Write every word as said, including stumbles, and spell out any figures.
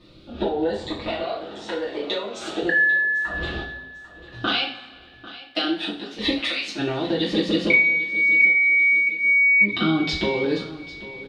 bolus to cut up so that they don't split. I, I done from Pacific Trace Mineral that is, is, is, is, is, is, is, is, is, is, ounce bolus.